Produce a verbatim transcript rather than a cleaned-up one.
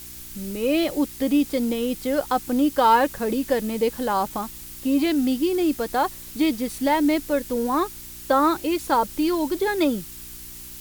में उत्तरी चेन्नई च अपनी कार खड़ी करने दे खलाफ आं की जे मिगी नेईं पता जे जिसलै में परतोआं तां एह् साबती होग जां नेईं।